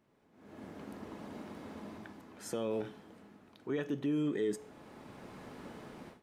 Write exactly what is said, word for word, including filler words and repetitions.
So what you have to do is